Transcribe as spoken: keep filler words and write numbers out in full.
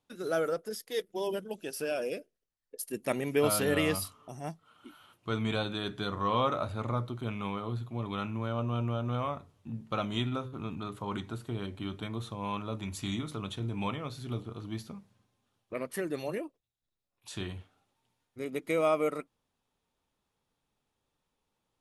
La verdad es que puedo ver lo que sea, ¿eh? Este, también veo Ala. series. Ajá. Y- Pues mira, de terror, hace rato que no veo así como alguna nueva, nueva, nueva, nueva. Para mí las, las favoritas que, que yo tengo son las de Insidious, La Noche del Demonio, no sé si las has visto. ¿La noche del demonio? Sí. ¿De, de qué va a haber?